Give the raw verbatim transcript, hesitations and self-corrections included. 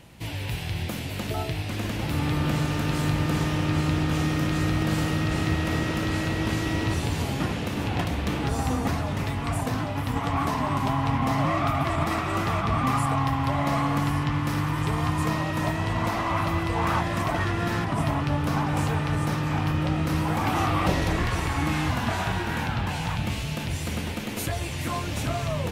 Take control.